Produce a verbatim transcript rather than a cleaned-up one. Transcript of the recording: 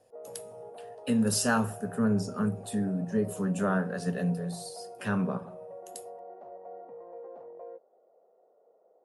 In the south it runs onto Drakeford Drive as it enters Kambah.